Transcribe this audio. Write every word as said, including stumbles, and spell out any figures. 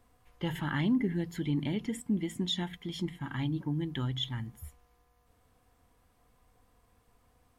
Der Verein gehört zu den ältesten wissenschaftlichen Vereinigungen Deutschlands.